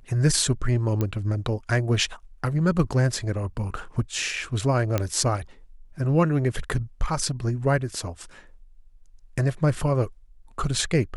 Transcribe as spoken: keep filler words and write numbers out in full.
In this supreme moment of mental anguish, I remember glancing at our boat, which was lying on its side, and wondering if it could possibly right itself, and if my father could escape.